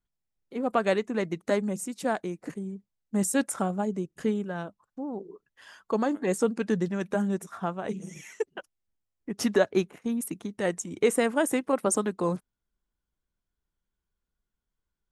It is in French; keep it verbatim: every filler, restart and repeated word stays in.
Il ne va pas garder tous les détails, mais si tu as écrit, mais ce travail d'écrit là, oh, comment une personne peut te donner autant de travail? Tu dois écrire ce qu'il t'a dit. Et c'est vrai, c'est une bonne façon de confier.